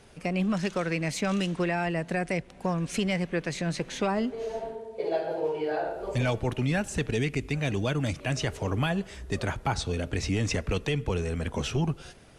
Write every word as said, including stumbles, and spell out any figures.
Mecanismos de coordinación vinculados a la trata con fines de explotación sexual. En la oportunidad se prevé que tenga lugar una instancia formal de traspaso de la presidencia pro tempore del Mercosur